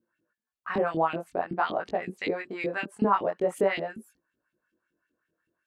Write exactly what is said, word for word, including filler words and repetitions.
I don't want to spend Valentine's Day with you. That's not what this is.